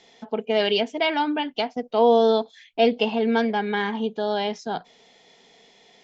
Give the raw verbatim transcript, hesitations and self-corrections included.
porque debería ser el hombre el que hace todo, el que es el mandamás y todo eso.